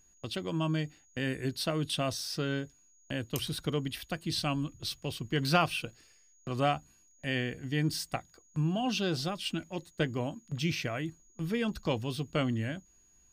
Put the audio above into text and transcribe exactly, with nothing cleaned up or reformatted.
Dlaczego mamy cały czas to wszystko robić w taki sam sposób jak zawsze, prawda? Więc tak, może zacznę od tego dzisiaj, wyjątkowo zupełnie,